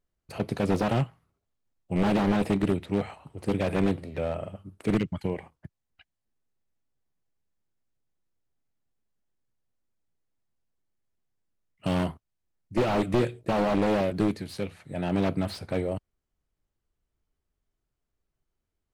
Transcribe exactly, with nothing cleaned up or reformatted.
تحط كذا زرعة، والمية دي عمالة تجري وتروح وترجع تاني، ال- بتجري الموتور. اه، دي ع- دي دي اللي هي دو ات يور سيلف، يعني اعملها بنفسك، ايوه.